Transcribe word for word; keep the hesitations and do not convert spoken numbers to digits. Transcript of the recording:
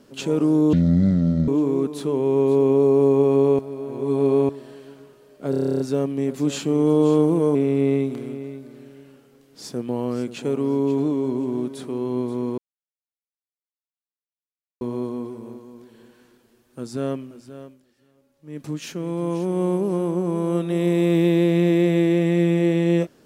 که رو تو ازم میپوشونی سماع که رو تو ازم میپوشونی